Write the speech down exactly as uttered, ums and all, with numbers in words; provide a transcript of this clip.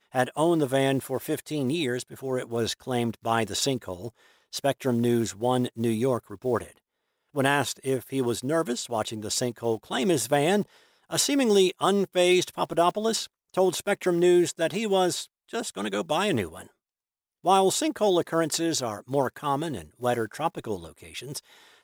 had owned the van for fifteen years before it was claimed by the sinkhole, Spectrum News one New York reported. When asked if he was nervous watching the sinkhole claim his van, a seemingly unfazed Papadopoulos told Spectrum News that he was just going to go buy a new one. While sinkhole occurrences are more common in wetter tropical locations,